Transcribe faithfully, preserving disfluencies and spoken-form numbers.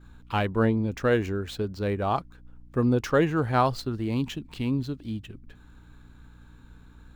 I bring the treasure, said Zadok, from the treasure house of the ancient kings of Egypt.